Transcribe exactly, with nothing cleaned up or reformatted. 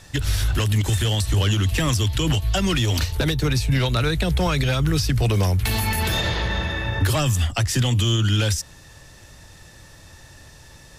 lors d'une conférence qui aura lieu le quinze octobre à Mauléon. La météo est issue du journal avec un temps agréable aussi pour demain. Grave accident de la...